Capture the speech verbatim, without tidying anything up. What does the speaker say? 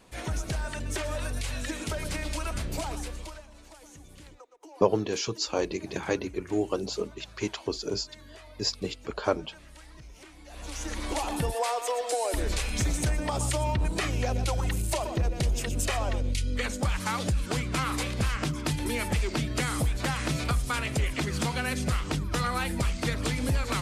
Warum der Schutzheilige der heilige Lorenz und nicht Petrus ist, ist nicht bekannt.